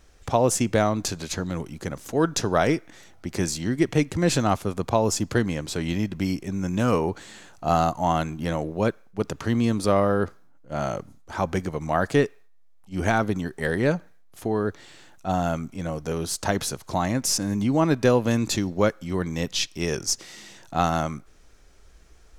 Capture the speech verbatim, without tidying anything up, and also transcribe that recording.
policy bound to determine what you can afford to write, because you get paid commission off of the policy premium. So you need to be in the know uh, on, you know, what, what the premiums are, uh, how big of a market you have in your area for, um, you know, those types of clients. And you want to delve into what your niche is. Um,